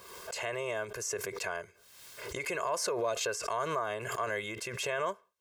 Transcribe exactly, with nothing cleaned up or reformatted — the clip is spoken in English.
ten a.m. Pacific Time. You can also watch us online on our YouTube channel,